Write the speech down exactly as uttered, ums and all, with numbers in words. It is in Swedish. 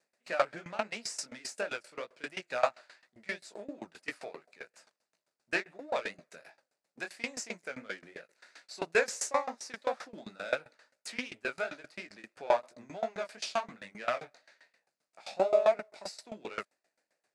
humanism istället för att predika Guds ord till folket. Det går inte. Det finns inte en möjlighet. Så dessa situationer tyder väldigt tydligt på att många församlingar har pastorer